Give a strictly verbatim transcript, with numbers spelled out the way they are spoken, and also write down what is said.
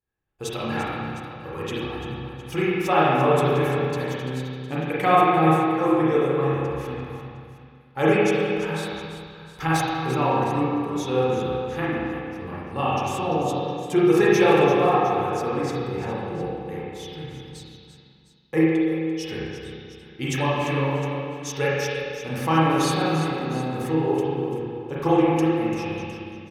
A stone hammer, a wedge of light, three fine rods of different textures, and a carving knife held together by a little finger. I reached past this, past the knowledge loop that serves as a hanging for my larger swords, to the thin shelf of bark that so recently held all eight strings. Eight strings, each one short, stretched, and finally standing on the floor, according to inches.